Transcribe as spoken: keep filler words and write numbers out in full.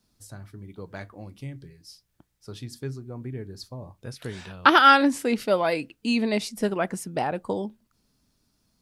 It's time for me to go back on campus. So she's physically going to be there this fall. That's pretty dope. I honestly feel like even if she took like a sabbatical,